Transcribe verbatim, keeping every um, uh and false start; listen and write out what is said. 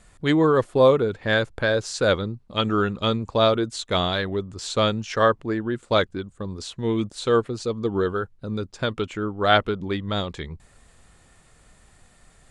We were afloat at half past seven, under an unclouded sky, with the sun sharply reflected from the smooth surface of the river and the temperature rapidly mounting.